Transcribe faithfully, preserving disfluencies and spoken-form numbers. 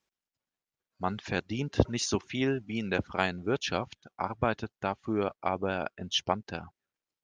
Man verdient nicht so viel wie in der freien Wirtschaft, arbeitet dafür aber entspannter.